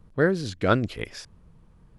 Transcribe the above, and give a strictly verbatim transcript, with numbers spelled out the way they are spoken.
Where is his gun case?